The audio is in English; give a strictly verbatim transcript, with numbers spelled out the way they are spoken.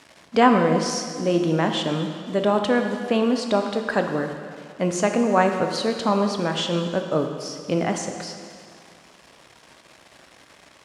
Damaris, Lady Masham, the daughter of the famous Doctor Cudworth, and second wife of Sir Thomas Masham of Oates, in Essex.